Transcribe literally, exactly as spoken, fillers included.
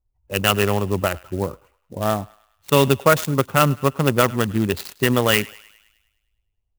and now they don't want to go back to work. Wow. So the question becomes, what can the government do to stimulate